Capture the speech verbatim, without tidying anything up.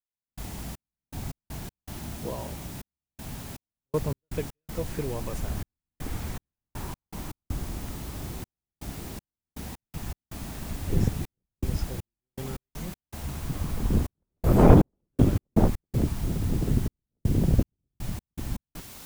वाह, बहुत अंदर तक गया तो फिर वापस आया।